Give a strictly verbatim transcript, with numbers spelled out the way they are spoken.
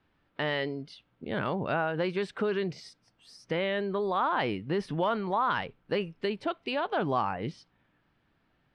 And, you know, uh, they just couldn't stand the lie, this one lie. They, they took the other lies